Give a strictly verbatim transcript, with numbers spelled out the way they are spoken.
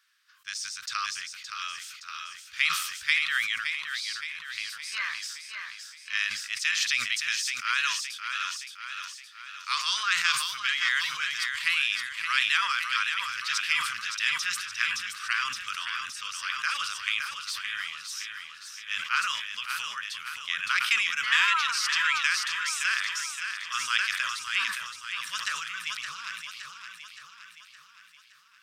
This is a topic is a topic of, of painful, pain during intercourse, and painful sex. Yes, yes. And it's interesting because I don't, I don't, I don't, all I have familiarity with is pain, and right now I've got it because I just came from the dentist and had a new crown put on, so it's like, that was a painful experience, and I don't look forward to it again, and I can't even imagine steering that towards sex, unlike if that was painful, of what that would really be like.